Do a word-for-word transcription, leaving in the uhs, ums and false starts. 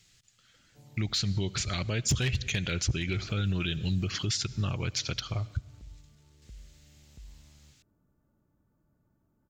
Luxemburgs Arbeitsrecht kennt als Regelfall nur den unbefristeten Arbeitsvertrag.